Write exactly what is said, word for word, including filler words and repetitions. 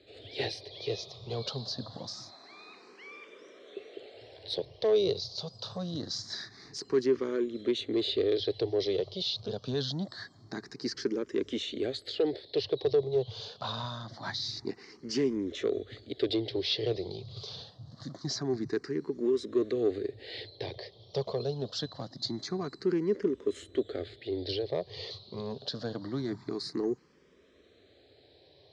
Jest, jest, miauczący głos. Co to jest? Co to jest? Spodziewalibyśmy się, że to może jakiś drapieżnik? Tak, taki skrzydlaty, jakiś jastrząb, troszkę podobnie. A, właśnie, dzięcioł. I to dzięcioł średni. Niesamowite, to jego głos godowy. Tak, to kolejny przykład dzięcioła, który nie tylko stuka w pień drzewa, czy werbluje wiosną,